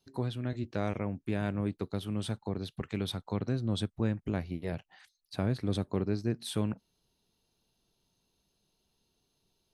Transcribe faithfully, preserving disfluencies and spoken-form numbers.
coges una guitarra, un piano y tocas unos acordes, porque los acordes no se pueden plagiar, ¿sabes? Los acordes de, son